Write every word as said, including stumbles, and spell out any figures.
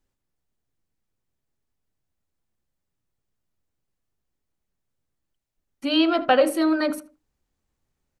Sí, me parece una